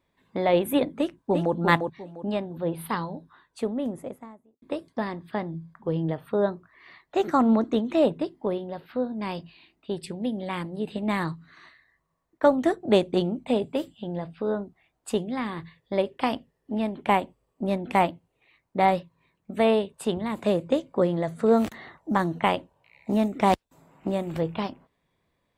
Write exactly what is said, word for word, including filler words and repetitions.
Lấy diện tích của một mặt nhân với sáu, chúng mình sẽ ra diện tích toàn phần của hình lập phương. Thế còn muốn tính thể tích của hình lập phương này thì chúng mình làm như thế nào? Công thức để tính thể tích hình lập phương chính là lấy cạnh nhân cạnh nhân cạnh. Đây, V chính là thể tích của hình lập phương bằng cạnh nhân cạnh nhân với cạnh.